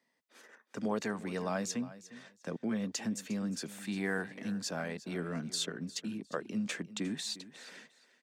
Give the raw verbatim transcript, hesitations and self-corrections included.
The more they're realizing that when intense feelings of fear, anxiety, or uncertainty are introduced,